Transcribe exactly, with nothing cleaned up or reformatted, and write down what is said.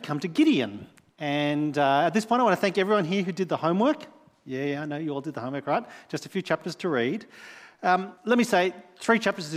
come to Gideon. And uh, at this point, I want to thank everyone here who did the homework. Yeah, yeah, I know you all did the homework, right? Just a few chapters to read. Um, let me say, three chapters